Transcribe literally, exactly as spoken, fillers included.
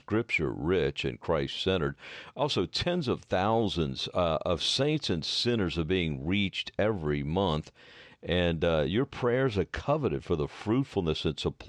Scripture-rich and Christ-centered. Also, tens of thousands uh, of saints and sinners are being reached every month. And uh, your prayers are coveted for the fruitfulness and supply